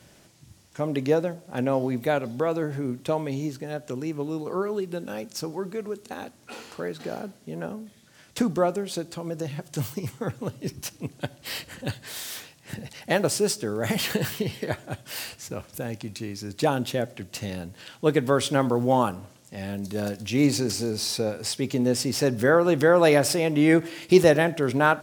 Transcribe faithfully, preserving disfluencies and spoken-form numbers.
come together. I know we've got a brother who told me he's going to have to leave a little early tonight, so we're good with that. Praise God, you know. Two brothers that told me they have to leave early tonight. And a sister, right? Yeah. So thank you, Jesus. John chapter ten. Look at verse number one. And uh, Jesus is uh, speaking this. He said, "Verily, verily, I say unto you, he that enters not